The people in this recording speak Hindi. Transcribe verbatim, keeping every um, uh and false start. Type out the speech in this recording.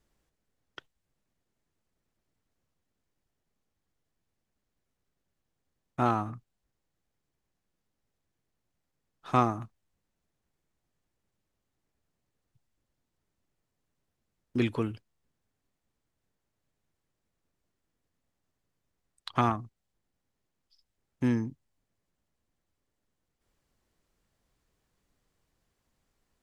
हाँ हाँ। बिल्कुल। हाँ। हम्म।